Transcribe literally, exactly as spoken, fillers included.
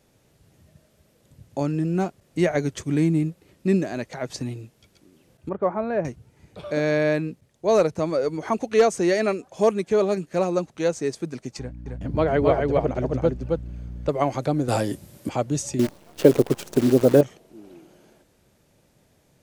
oo ninna iyo caga juglaynin ninna ana ka cabsanayn marka waxaan leeyahay een wadarta waxaan ku qiyaasayaa inaan horni kebel halkan kala hadlan ku qiyaasaya isbedelka jira magacaygu waxaan cali dibad dabcan waxa kamid ahay maxaabiistii shalka ku jirtay mudada dheer